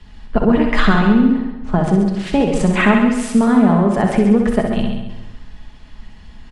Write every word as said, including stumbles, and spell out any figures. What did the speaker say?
But what a kind, pleasant face, and how he smiles as he looks at me.